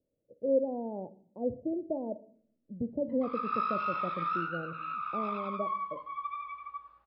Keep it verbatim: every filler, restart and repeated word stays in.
It, uh, I think that because we had such a successful second season, and